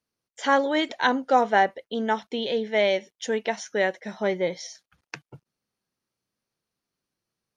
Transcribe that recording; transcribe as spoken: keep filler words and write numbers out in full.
Talwyd am gofeb i nodi ei fedd trwy gasgliad cyhoeddus.